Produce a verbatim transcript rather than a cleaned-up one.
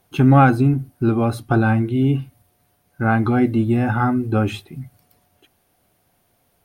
که ما از این لباس پلنگی رنگای دیگه هم داشتیم.